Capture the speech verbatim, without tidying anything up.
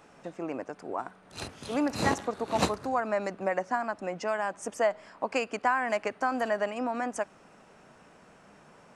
në fillimet e tua. Fillimet flas për të komportuar me, me, me rethanat, me gjërat, sepse, okay, kitarën e ke tënden edhe në një moment sa